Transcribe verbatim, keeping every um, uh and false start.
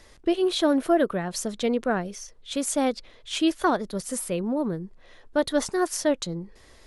Being shown photographs of Jenny Bryce, she said she thought it was the same woman, but was not certain.